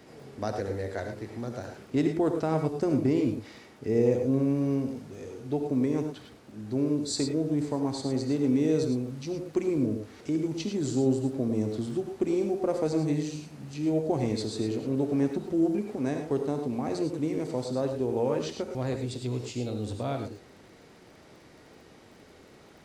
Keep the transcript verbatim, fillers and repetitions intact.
Bate na minha cara, tem que matar. E ele portava também é, um documento, de um, segundo informações dele mesmo, de um primo. Ele utilizou os documentos do primo para fazer um registro de ocorrência, ou seja, um documento público, né? Portanto, mais um crime, a falsidade ideológica. Uma revista de rotina nos bares.